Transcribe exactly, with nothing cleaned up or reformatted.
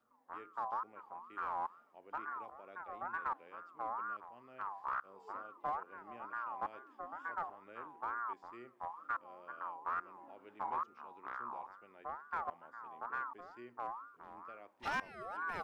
Երբ ստացվում է խնդիրը ավելի հրապարակային ներկայացում, բնական է սա կարող է միանշանակ խթանել, որպեսզի ավելի մեծ ուշադրություն դարձվեն այդ թեմամասերին, որպեսզի ինտերակտիվ